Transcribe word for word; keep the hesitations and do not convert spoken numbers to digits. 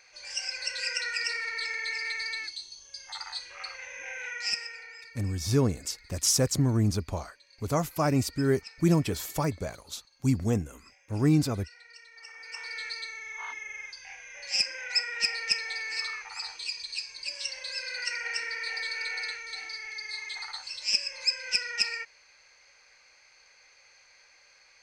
and resilience that sets Marines apart. With our fighting spirit, we don't just fight battles, we win them. Marines are the...